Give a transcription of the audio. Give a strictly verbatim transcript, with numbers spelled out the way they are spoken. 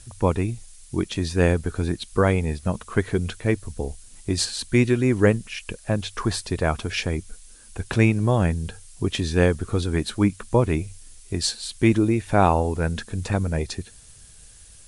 The body, which is there because its brain is not quick and capable, is speedily wrenched and twisted out of shape. The clean mind, which is there because of its weak body, is speedily fouled and contaminated.